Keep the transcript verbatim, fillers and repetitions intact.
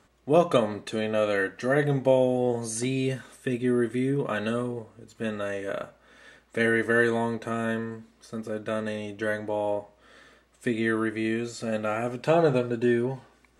Welcome to another Dragon Ball Z figure review. I know it's been a uh, very, very long time since I've done any Dragon Ball figure reviews, and I have a ton of them to do.